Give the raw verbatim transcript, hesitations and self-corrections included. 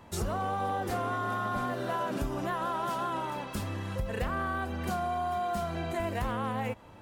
Solo alla luna racconterai